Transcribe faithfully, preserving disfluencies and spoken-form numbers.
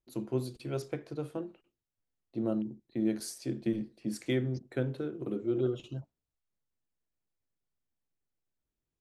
so positive Aspekte davon, die man, die existiert, die, die es geben könnte oder würde wahrscheinlich?